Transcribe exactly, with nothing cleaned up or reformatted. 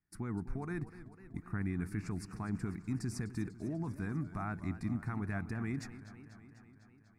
As were reported, Ukrainian officials claim to have intercepted all of them, but it didn't come without damage.